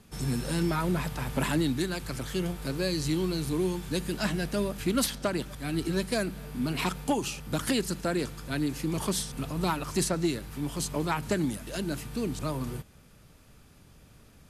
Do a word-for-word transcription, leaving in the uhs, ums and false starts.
إلى الآن معونا حتى فرحانين بنا كثر خيرهم، هذا يزينونا نزوروهم، لكن احنا توا في نصف الطريق. يعني إذا كان ما نحققوش بقية الطريق يعني فيما يخص الأوضاع الاقتصادية، فيما يخص أوضاع التنمية، لأن في تونس راهو